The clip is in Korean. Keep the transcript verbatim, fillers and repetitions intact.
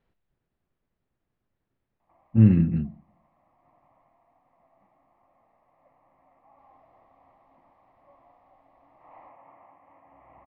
음, 음.